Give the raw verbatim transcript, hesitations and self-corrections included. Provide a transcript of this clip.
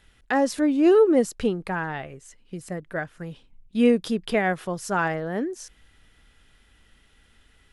"As for you, Miss Pink Eyes," he said gruffly, "you keep careful silence.